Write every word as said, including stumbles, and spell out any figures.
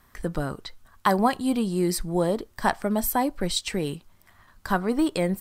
the boat. I want you to use wood cut from a cypress tree. Cover the ends